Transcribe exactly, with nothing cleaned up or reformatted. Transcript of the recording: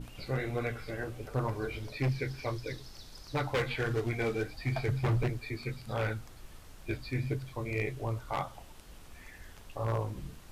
It's running Linux there with the kernel version two point six something. Not quite sure, but we know there's two point six something, two point six nine, there's two point six twenty-eight, one hot. Um,